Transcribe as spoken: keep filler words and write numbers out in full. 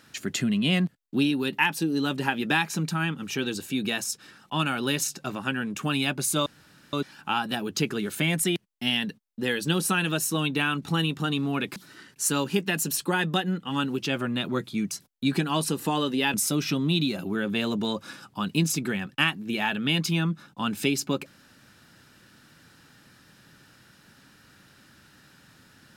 for tuning in. We would absolutely love to have you back sometime. I'm sure there's a few guests on our list of one hundred twenty episodes uh, that would tickle your fancy. And there is no sign of us slowing down. Plenty, plenty more to come. So hit that subscribe button on whichever network you use. You can also follow the Adam social media. We're available on Instagram at The Adamantium, on Facebook